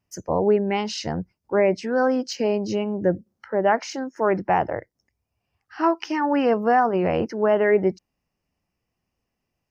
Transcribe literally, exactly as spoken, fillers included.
principle we mentioned, gradually changing the production for the better. How can we evaluate whether the